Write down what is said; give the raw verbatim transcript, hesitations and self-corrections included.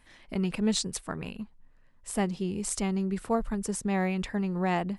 any commissions for me," said he, standing before Princess Mary and turning red,